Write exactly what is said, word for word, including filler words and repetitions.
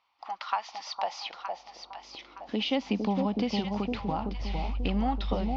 Contrastes spatiaux. Richesse et pauvreté se côtoient et montrent